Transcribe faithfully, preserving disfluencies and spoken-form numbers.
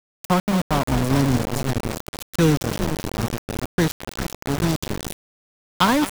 talking about millennials and children, I